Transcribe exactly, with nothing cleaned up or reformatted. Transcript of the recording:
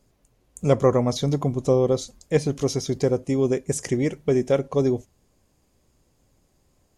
La programación de computadoras es el proceso iterativo de escribir o editar código.